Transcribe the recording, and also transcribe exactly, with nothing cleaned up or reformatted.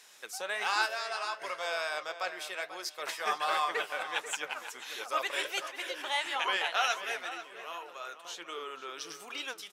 Så det är... ah, là, là, là, pour me, me pas lucher la gousse quand je suis en mort. Merci en tout cas. Oh, vite, vite, vite, vite, une brève et on oui. Ah, la brève, on va toucher le, le... Je vous lis le titre.